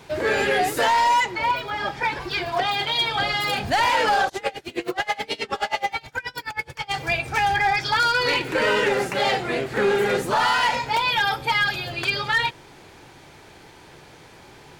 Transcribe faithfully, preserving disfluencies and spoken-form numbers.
Critters say they will trick you anyway. They will trick you anyway. Recruiters live recruiters lie. Recruiters live recruiters lie. They don't tell you you might.